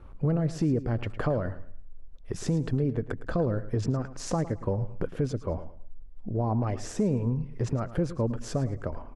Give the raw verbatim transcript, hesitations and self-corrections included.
When I see a patch of color, it seemed to me that the color is not psychical but physical, while my seeing is not physical but psychical.